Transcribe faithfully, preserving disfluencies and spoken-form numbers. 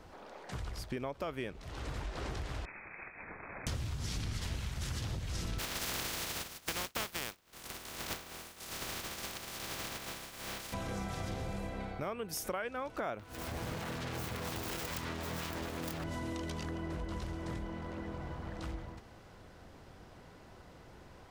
Spinal tá vindo. Spinal tá vindo. Não, não distrai não, cara.